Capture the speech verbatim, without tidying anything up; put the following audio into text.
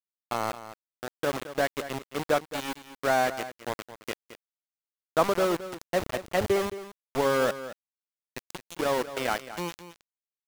Uh, so back in inductee, drag, and performance kit. Some of those attending were C T O of A I T,